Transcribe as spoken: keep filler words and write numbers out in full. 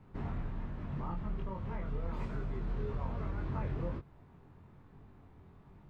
马上就到太和呀，太和。